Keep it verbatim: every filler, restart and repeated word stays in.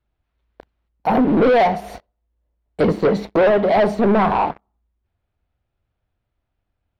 And this is as good as tomorrow.